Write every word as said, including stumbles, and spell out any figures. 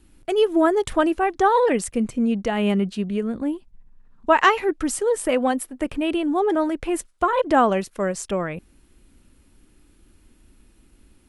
And you've won the twenty-five dollars, continued Diana jubilantly. Why, I heard Priscilla say once that the Canadian woman only pays five dollars for a story.